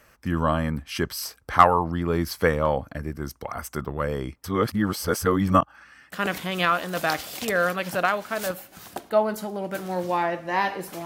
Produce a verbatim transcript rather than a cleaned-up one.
The Orion ship's power relays fail, and it is blasted away to a Hiroshima. Kind of hang out in the back here. And like I said, I will kind of go into a little bit more why that is going